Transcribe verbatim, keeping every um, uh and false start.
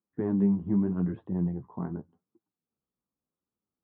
Expanding human understanding of climate.